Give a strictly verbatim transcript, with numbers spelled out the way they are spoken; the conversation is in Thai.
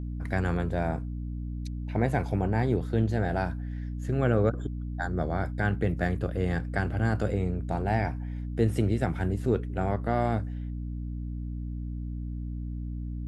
กันอะมันจะทำให้สังคมมันน่าอยู่ขึ้นใช่ไหมล่ะซึ่งว่าเราก็คิดเหมือนกันแบบว่าการเปลี่ยนแปลงตัวเองอะการพัฒนาตัวเองตอนแรกอะเป็นสิ่งที่สำคัญที่สุดแล้วก็